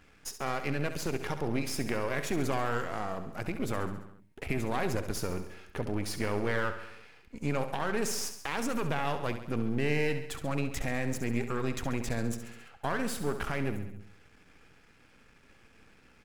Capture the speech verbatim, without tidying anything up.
uh, in an episode a couple weeks ago. Actually, it was our, um, I think it was our Hazel Eyes episode a couple weeks ago, where, you know, artists, as of about like the mid twenty tens, maybe early twenty tens, artists were kind of